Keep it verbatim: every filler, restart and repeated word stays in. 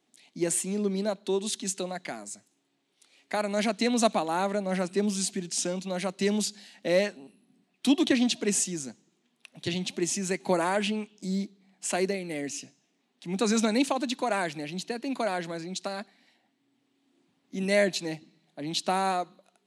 e assim ilumina a todos que estão na casa. Cara, nós já temos a palavra, nós já temos o Espírito Santo, nós já temos é, tudo o que a gente precisa. O que a gente precisa é coragem e sair da inércia. Que muitas vezes não é nem falta de coragem, né? A gente até tem coragem, mas a gente está inerte, né? A gente está